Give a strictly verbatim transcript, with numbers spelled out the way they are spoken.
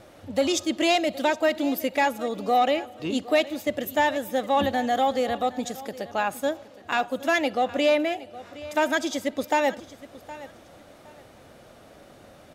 Дали ще приеме това, което му се казва отгоре и което се представя за воля на народа и работническата класа? А ако това не го приеме, това значи, че се поставя